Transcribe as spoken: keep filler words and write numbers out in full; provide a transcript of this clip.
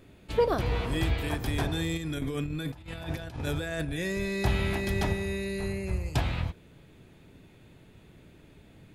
වෙනවා. හිතේ තියෙන ඉන ගොන්න කියා ගන්න බෑනේ.